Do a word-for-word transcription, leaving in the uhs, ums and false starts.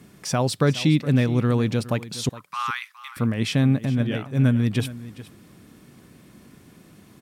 Excel spreadsheet, and they literally just like sort by information, and then yeah. they, and then they just